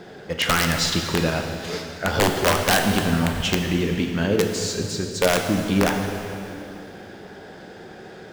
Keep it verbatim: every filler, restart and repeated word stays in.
a trainer stick with a, a hook like that and give them an opportunity to get a big meet, it's, it's, it's uh, good gear.